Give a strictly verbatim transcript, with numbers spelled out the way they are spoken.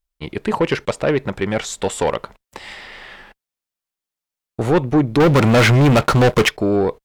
и ты хочешь поставить, например, сто сорок. Вот будь добр, нажми на кнопочку